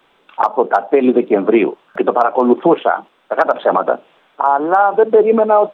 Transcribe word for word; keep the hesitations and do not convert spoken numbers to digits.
από τα τέλη Δεκεμβρίου και το παρακολουθούσα, κατά ψέματα, αλλά δεν περίμενα ότι